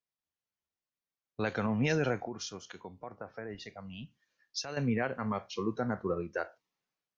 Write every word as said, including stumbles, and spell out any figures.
L'economia de recursos que comporta fer eixe camí s'ha de mirar amb absoluta naturalitat.